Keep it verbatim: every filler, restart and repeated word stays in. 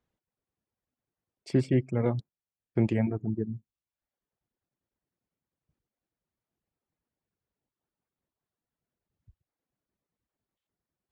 Sí, sí, claro. Te entiendo, te entiendo.